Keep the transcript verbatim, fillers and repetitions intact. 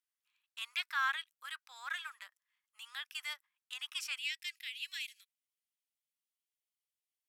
എന്റെ കാറിൽ ഒരു പോറലുണ്ട്. നിങ്ങൾക്കിത് എനിക്ക് ശരിയാക്കാൻ കഴിയുമായിരുന്നു.